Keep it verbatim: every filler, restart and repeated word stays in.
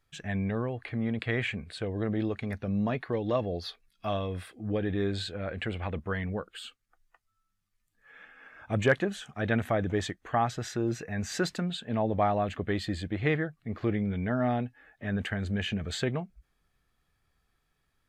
and neural communication. So we're going to be looking at the micro levels of what it is uh, in terms of how the brain works. Objectives: identify the basic processes and systems in all the biological bases of behavior, including the neuron and the transmission of a signal.